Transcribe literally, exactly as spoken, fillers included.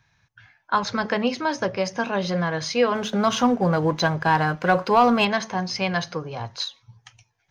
Els mecanismes d'aquestes regeneracions no són coneguts encara, però actualment estan sent estudiats.